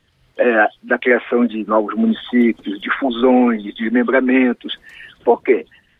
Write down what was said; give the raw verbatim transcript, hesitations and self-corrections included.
é, da criação de novos municípios, de fusões, de desmembramentos. Por quê?